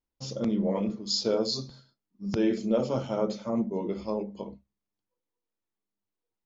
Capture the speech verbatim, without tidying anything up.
anyone who says they've never had Hamburger Helper.